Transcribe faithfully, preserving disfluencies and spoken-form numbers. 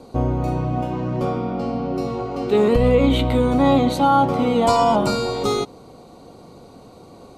तेरे इश्क ने साथिया